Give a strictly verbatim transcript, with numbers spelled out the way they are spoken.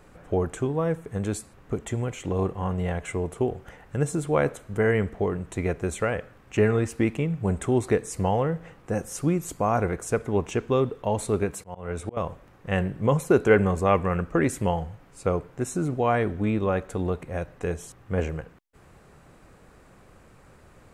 poor tool life and just put too much load on the actual tool. And this is why it's very important to get this right. Generally speaking, when tools get smaller, that sweet spot of acceptable chip load also gets smaller as well. And most of the thread mills I've run are pretty small, so this is why we like to look at this measurement.